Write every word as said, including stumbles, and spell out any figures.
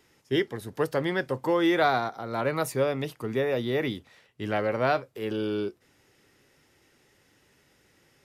Sí, por supuesto. A mí me tocó ir a, a la Arena Ciudad de México el día de ayer y, y la verdad, el,